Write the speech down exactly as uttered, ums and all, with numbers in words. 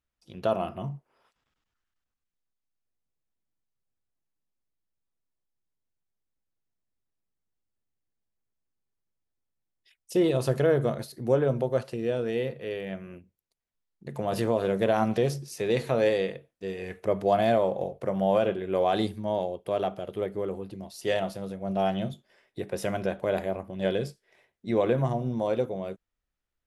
internas, ¿no? Sí, o sea, creo que co- es- vuelve un poco a esta idea de, em, de, como decís vos, de lo que era antes, se deja de, de proponer o, o promover el globalismo o toda la apertura que hubo en los últimos cien o ciento cincuenta años, y especialmente después de las guerras mundiales, y volvemos a un modelo como de